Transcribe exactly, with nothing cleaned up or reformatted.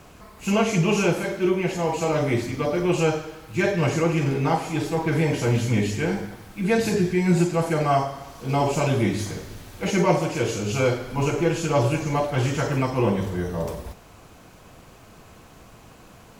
Przynosi duże efekty również na obszarach wiejskich, dlatego że dzietność rodzin na wsi jest trochę większa niż w mieście i więcej tych pieniędzy trafia na, na obszary wiejskie. Ja się bardzo cieszę, że może pierwszy raz w życiu matka z dzieciakiem na kolonie pojechała.